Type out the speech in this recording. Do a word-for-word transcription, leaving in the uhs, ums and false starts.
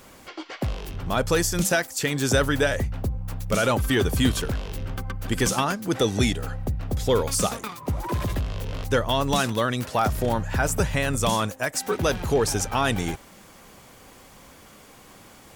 My place in tech changes every day, but I don't fear the future because I'm with the leader, Pluralsight. Their online learning platform has the hands-on, expert-led courses I need